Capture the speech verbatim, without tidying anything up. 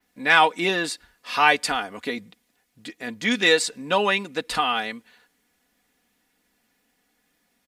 Now is high time, okay? And do this knowing the time